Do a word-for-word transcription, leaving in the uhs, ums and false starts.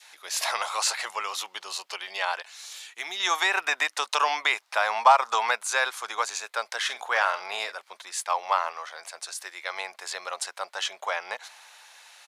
Questa è una cosa che volevo subito sottolineare. Emilio Verde, detto Trombetta, è un bardo mezzelfo di quasi settantacinque anni, dal punto di vista umano, cioè nel senso esteticamente sembra un settantacinquenne,